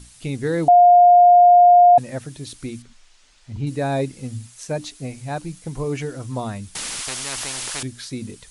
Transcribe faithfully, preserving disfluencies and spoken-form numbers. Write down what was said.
became very in an effort to speak, and he died in such a happy composure of mind that nothing could exceed it.